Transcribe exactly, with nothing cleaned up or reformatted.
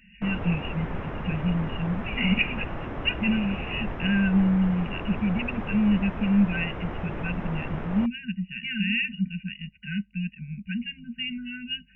Genau. Ähm, auf die Idee bin ich dann gekommen, weil ich vor zwei Wochen ja in Rom war, hatte ich ja erzählt und Raphaels Grab dort im Pantheon gesehen habe.